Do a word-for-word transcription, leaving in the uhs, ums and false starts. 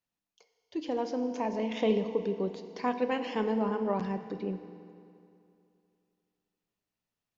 تو کلاسمون فضای خیلی خوبی بود. تقریبا همه با هم راحت بودیم.